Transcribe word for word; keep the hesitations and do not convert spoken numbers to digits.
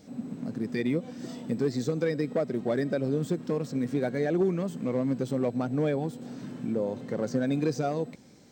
a criterio. Entonces, si son treinta y cuatro y cuarenta los de un sector, significa que hay algunos, normalmente son los más nuevos, los que recién han ingresado,